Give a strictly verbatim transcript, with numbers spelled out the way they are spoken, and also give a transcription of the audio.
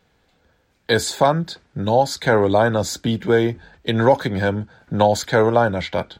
Es fand North Carolina Speedway in Rockingham, North Carolina statt.